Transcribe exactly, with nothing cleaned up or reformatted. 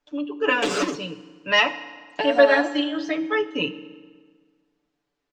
muito grande, assim, né? Porque uhum. pedacinho sempre vai ter.